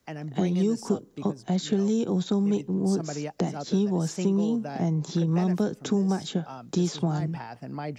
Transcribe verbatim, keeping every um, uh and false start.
And you could actually also make words that he was singing and he mumbled too much, this one.